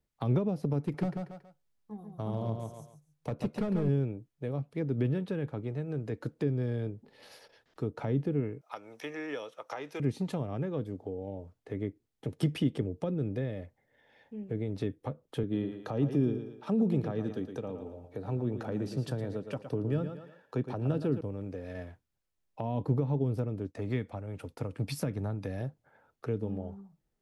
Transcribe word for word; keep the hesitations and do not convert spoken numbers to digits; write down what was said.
안 가봤어, 바티칸? 어, 안 아, 가봤어. 바티칸은 내가 그래도 몇 년 전에 가긴 했는데 그때는 그 가이드를 안 빌려, 아, 가이드를 신청을 안 해가지고 되게 좀 깊이 있게 못 봤는데 여기 음. 이제 바- 저기 가이드, 한국인 가이드도 있더라고. 그래서 한국인 가이드 신청해서 쫙 돌면 거의 반나절 도는데 아, 그거 하고 온 사람들 되게 반응이 좋더라고. 좀 비싸긴 한데 그래도 뭐 음.